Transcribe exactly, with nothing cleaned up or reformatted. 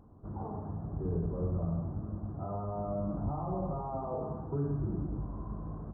Good, well done. Um, how about frisbee?